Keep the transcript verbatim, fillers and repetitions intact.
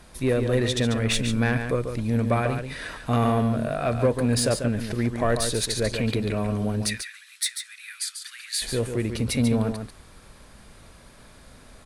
the latest generation MacBook, the unibody. Um, I've broken this up into three parts just because I can't get it all in one. Feel free to continue on.